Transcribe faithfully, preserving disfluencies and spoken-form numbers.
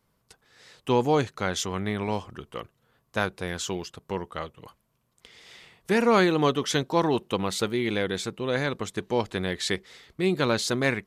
Tuo voihkaisu on niin lohduton, täyttäjän suusta purkautua. Veroilmoituksen koruttomassa viileydessä tulee helposti pohtineeksi, minkälaisessa merkityksessä